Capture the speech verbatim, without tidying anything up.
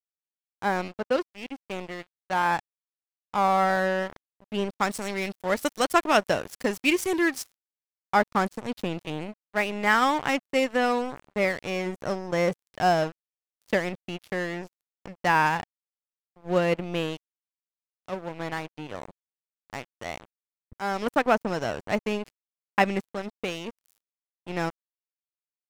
Um, but those beauty standards that are being constantly reinforced, let's, let's talk about those, because beauty standards are constantly changing. Right now, I'd say, though, there is a list of certain features that would make a woman ideal, I'd say. Um, let's talk about some of those. I think having a slim face, you know,